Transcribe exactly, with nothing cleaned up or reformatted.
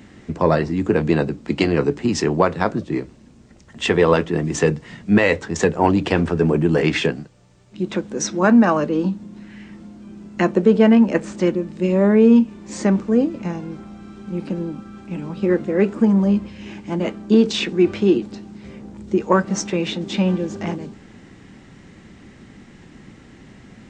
Paul, I said, you could have been at the beginning of the piece. What happens to you? Chevalier looked at him. He said, Maître, he said, only came for the modulation. You took this one melody. At the beginning, it's stated very simply, and you can, you know, hear it very cleanly. And at each repeat, the orchestration changes, and it